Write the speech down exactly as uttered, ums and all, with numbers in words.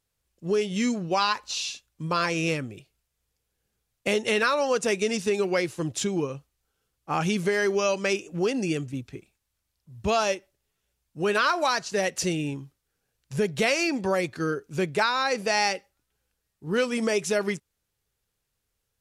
when you watch Miami, and, and I don't want to take anything away from Tua. Uh, he very well may win the M V P. But when I watch that team, the game breaker, the guy that really makes everything,